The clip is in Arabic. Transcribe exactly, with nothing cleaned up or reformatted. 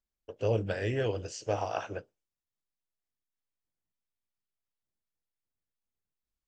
القوة المائية ولا السباحة أحلى؟